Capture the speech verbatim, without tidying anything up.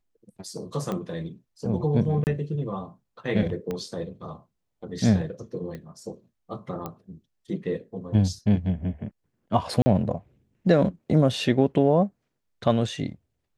そう、お母さんみたいに、そう、僕もうん、本来的には海外旅うん、行したいとか、旅うん、したいとかって思いが、そう、あったなって聞いて思いうん、ました。うん、うん、うん。うん。あ、そうなんだ。でも、今仕事は楽しい？